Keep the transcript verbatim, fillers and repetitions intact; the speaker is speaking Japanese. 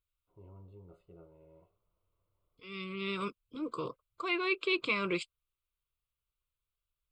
日本人が好きだね。えー、なんか、海外経験ある人